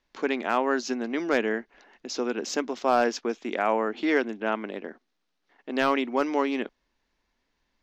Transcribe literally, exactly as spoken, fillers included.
putting hours in the numerator is so that it simplifies with the hour here in the denominator. And now we need one more unit.